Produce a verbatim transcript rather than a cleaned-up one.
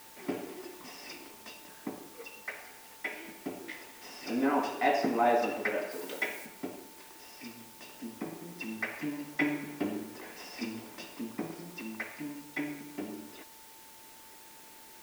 And now add some layers onto that silver.